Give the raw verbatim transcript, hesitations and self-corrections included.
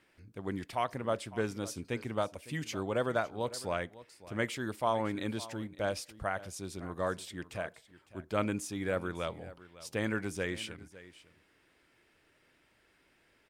that when you're talking about your business and thinking about the future, whatever that looks like, to make sure you're following industry best practices in regards to your tech, redundancy at every level, standardization.